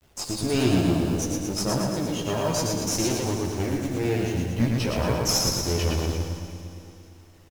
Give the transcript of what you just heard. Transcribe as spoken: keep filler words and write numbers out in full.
Deswegen, das Interessante ist das, was sehr gut gefilmt wird, ist ein deutscher Arzt, also der ist